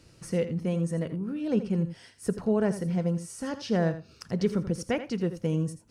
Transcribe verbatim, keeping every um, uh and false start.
certain things, and it really can support us in having such a, a different perspective of things.